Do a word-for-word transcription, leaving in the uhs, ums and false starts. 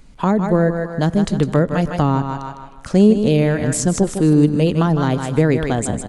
Hard work, nothing to divert my thought, clean air and simple food made my life very pleasant.